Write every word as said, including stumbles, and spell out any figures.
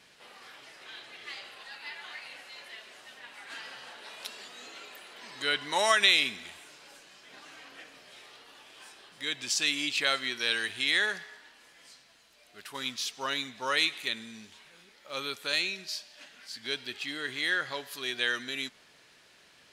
Good morning. Good to see each of you that are here between spring break and other things. It's good that you are here. Hopefully there are many